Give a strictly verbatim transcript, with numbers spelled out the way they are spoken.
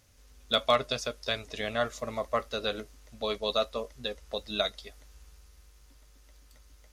La parte septentrional forma parte del voivodato de Podlaquia.